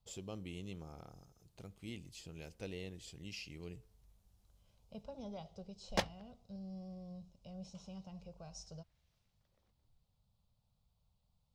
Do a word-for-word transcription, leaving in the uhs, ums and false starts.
i bambini, ma tranquilli, ci sono le altalene, ci sono gli scivoli. E poi mi ha detto che c'è, mm, e mi si è insegnato anche questo, da